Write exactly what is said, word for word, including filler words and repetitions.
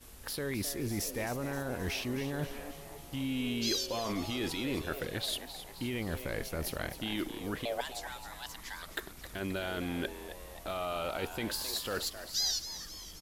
her? Is he stabbing her or shooting her? He, um, he is eating her face. Eating her face, that's right. He, he runs her over with a truck. And then, uh, I think starts